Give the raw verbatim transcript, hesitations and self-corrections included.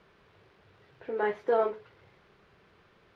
from my stump.